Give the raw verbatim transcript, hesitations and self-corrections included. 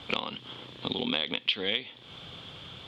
on a little magnet tray.